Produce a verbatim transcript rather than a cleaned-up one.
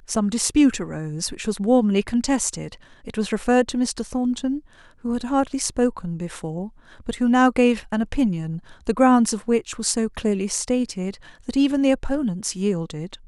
Some dispute arose, which was warmly contested. It was referred to Mister Thornton, who had hardly spoken before, but who now gave an opinion, the grounds of which were so clearly stated that even the opponents yielded.